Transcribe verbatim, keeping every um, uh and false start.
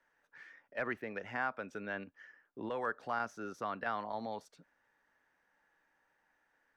everything that happens. And then lower classes on down, almost